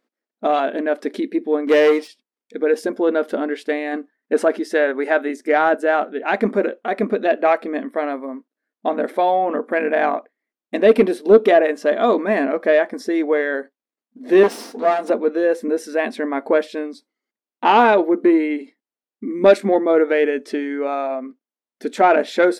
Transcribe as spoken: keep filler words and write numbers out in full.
uh, enough to keep people engaged, but it's simple enough to understand. It's like you said, we have these guides out. I can put a, I can put that document in front of them on their phone or print it out, and they can just look at it and say, oh man, okay, I can see where this lines up with this, and this is answering my questions. I would be much more motivated to um, to try to show